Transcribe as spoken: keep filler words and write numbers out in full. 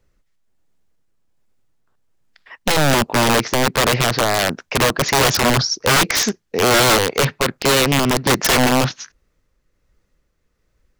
No, con el ex de mi pareja, o sea, creo que si ya somos ex, eh, es porque no nos lle- somos